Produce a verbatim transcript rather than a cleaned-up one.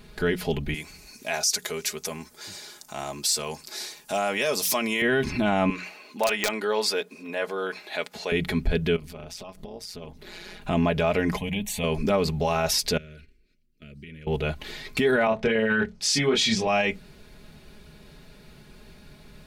grateful to be asked to coach with them. Um, so, uh, yeah, it was a fun year. Um, a lot of young girls that never have played competitive uh, softball, so um, my daughter included. So that was a blast, uh, uh, being able to get her out there, see what she's like,